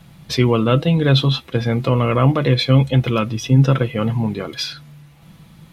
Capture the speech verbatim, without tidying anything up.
La desigualdad de ingresos presenta una gran variación entre las distintas regiones mundiales.